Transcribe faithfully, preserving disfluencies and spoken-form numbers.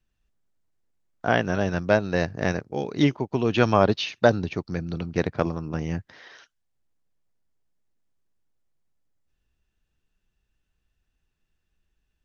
Aynen aynen ben de yani o ilkokul hocam hariç ben de çok memnunum geri kalanından ya.